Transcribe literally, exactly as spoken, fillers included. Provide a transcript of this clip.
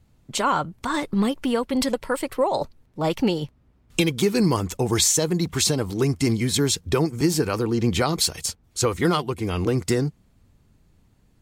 job, but might be open to the perfect role, like me. In a given month, over seventy percent of LinkedIn users don't visit other leading job sites. So if you're not looking on LinkedIn...